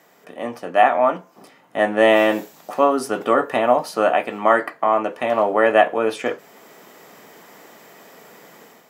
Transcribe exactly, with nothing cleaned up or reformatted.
into that one, and then close the door panel so that I can mark on the panel where that weather strip